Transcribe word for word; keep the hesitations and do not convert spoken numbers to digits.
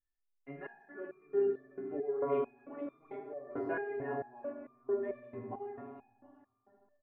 And that's good news for a twenty twenty-one second album, Remain in Mind.